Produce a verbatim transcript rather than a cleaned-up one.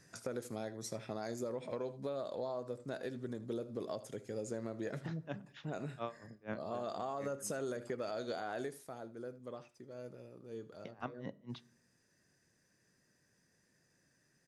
اختلف معاك بصراحة، انا عايز اروح اوروبا واقعد اتنقل بين البلاد بالقطر كده زي ما بيعملوا. انا اه يعني اقعد اتسلى كده، أج- الف على البلاد براحتي بقى، ده, ده يا يبقى عم فاهم. إن